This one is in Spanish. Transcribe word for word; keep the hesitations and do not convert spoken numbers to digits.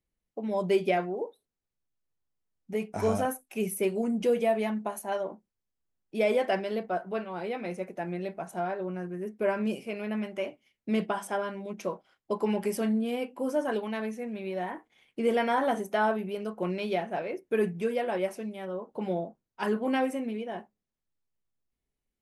como déjà vu de Ajá. cosas que según yo ya habían pasado. Y a ella también le, pa- bueno, a ella me decía que también le pasaba algunas veces, pero a mí genuinamente me pasaban mucho. O como que soñé cosas alguna vez en mi vida y de la nada las estaba viviendo con ella, ¿sabes? Pero yo ya lo había soñado como alguna vez en mi vida.